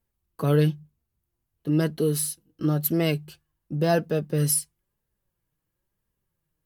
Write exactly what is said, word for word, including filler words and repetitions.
curry, tomatoes, nutmeg, bell peppers,